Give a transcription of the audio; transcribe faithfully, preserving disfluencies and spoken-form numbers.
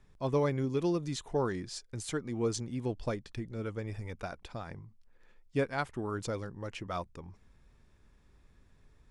Although I knew little of these quarries, and certainly was an evil plight to take note of anything at that time, yet afterwards I learnt much about them.